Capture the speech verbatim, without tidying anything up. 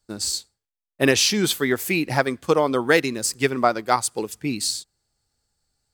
and as shoes for your feet, having put on the readiness given by the gospel of peace.